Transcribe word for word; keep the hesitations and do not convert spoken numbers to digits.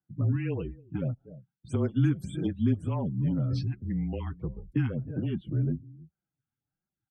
Really? Yeah. So it lives, it lives on, you know. Isn't that remarkable? Yeah, it is really.